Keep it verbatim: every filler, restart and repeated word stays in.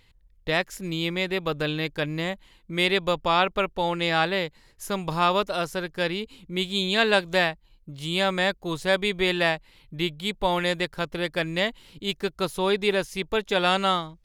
Tax नियमें दे बदलने कन्नै मेरे बपार पर पौने आह्‌ले संभावत असर करी मिगी इ'यां लगदा ऐ जि'यां में कुसै बी बेल्लै डिग्गी पौने दे खतरे कन्नै इक कसोई दी रस्सी पर चला ना आं।